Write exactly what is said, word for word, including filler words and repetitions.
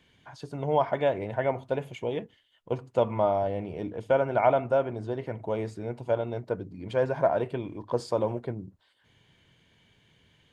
حسيت ان هو حاجه يعني حاجه مختلفه شويه. قلت طب ما يعني ال- فعلا العالم ده بالنسبه لي كان كويس، لان انت فعلا انت بت... مش عايز احرق عليك ال- القصه، لو ممكن